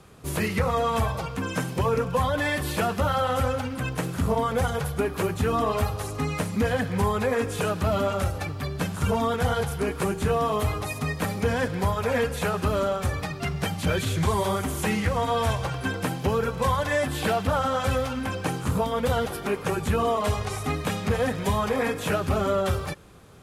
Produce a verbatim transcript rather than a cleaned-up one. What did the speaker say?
سیاه قربانت شدم، خانت به کجاست؟ مهمانت شدم، خانت به کجاست؟ مهمانت شدم. چشمان سیاه قربانت شدم، خانت به کجاست؟ مهمانت شدم.